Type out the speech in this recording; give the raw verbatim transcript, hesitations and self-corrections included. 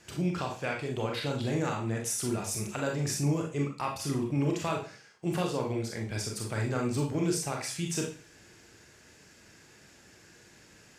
Atomkraftwerke in Deutschland länger am Netz zu lassen, allerdings nur im absoluten Notfall, um Versorgungsengpässe zu verhindern, so Bundestagsvize